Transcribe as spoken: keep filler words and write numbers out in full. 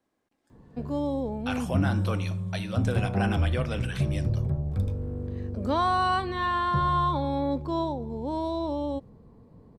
Arjona Antonio, ayudante de la plana mayor del regimiento.